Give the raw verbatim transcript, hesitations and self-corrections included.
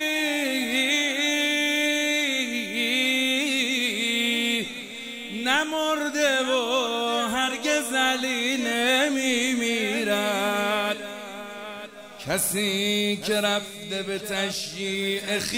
نمرده و هرگز علی نمیمیرد، کسی که رفته به تشییع